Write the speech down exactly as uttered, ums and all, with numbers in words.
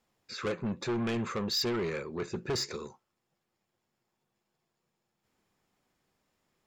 Threatened two men from Syria with a pistol.